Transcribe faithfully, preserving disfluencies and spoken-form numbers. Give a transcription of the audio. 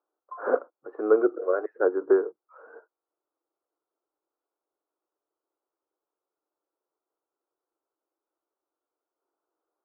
맛있는 것도 많이 사주세요.